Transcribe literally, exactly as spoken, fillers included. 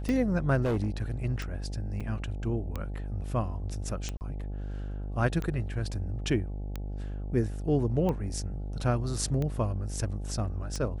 Feeling that my lady took an interest in the out-of-door work and the farms and such like, I took an interest in them too, with all the more reason that I was a small farmer's seventh son myself.